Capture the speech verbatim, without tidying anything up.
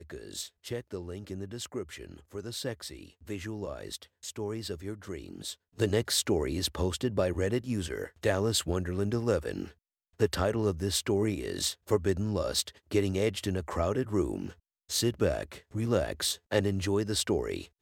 Check the link in the description for the sexy, visualized stories of your dreams. The next story is posted by Reddit user Dallas Wonderland eleven. The title of this story is Forbidden Lust, Getting Edged in a Crowded Room. Sit back, relax, and enjoy the story.